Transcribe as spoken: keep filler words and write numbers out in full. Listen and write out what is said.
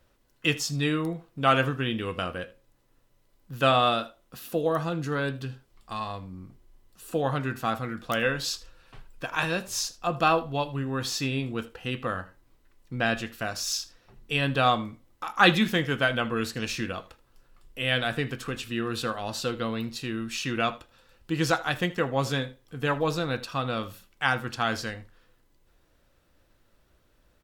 It's new. Not everybody knew about it. The four hundred, um, four hundred, five hundred players, that's about what we were seeing with paper Magic Fests. And um, I do think that that number is going to shoot up. And I think the Twitch viewers are also going to shoot up, because I think there wasn't there wasn't a ton of advertising.